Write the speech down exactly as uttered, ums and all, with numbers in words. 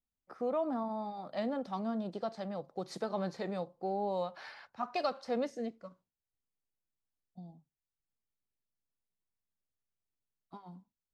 그러면 애는 당연히 네가 재미없고 집에 가면 재미없고 밖에가 재밌으니까. 어, 어.